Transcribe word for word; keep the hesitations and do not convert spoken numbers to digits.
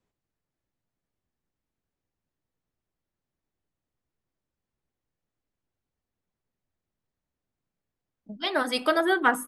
Bueno, sí conoces bastante.